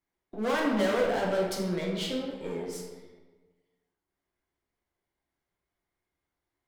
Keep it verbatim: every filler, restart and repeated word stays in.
One note I'd like to mention is